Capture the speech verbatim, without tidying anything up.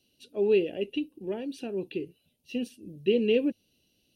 away, I think rhymes are okay since they never